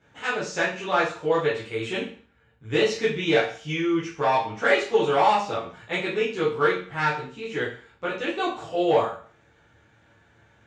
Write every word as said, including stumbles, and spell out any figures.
have a centralized core of education, this could be a huge problem. Trade schools are awesome and could lead to a great path in the future, but if there's no core,